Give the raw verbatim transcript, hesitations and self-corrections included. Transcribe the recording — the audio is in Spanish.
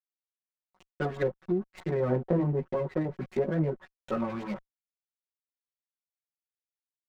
Los yaquis se levantan en defensa de su tierra y autonomía.